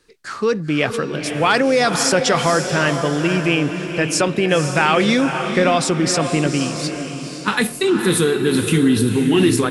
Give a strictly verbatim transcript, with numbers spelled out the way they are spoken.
could be effortless? Why do we have such a hard time believing that something of value could also be something of ease? I think there's a there's a few reasons, but one is like